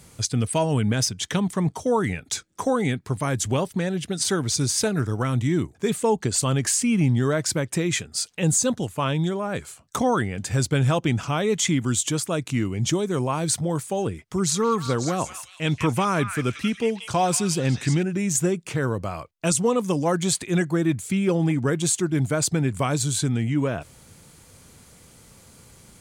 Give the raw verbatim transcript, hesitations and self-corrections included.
And the following message come from Corient. Corient provides wealth management services centered around you. They focus on exceeding your expectations and simplifying your life. Corient has been helping high achievers just like you enjoy their lives more fully, preserve their wealth, and provide for the people, causes, and communities they care about. As one of the largest integrated fee-only registered investment advisors in the U S